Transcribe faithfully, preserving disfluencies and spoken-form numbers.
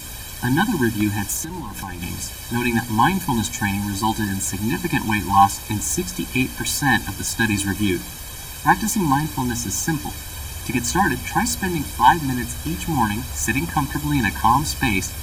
Another review had similar findings, noting that mindfulness training resulted in significant weight loss in sixty-eight percent of the studies reviewed. Practicing mindfulness is simple. To get started, try spending five minutes each morning sitting comfortably in a calm space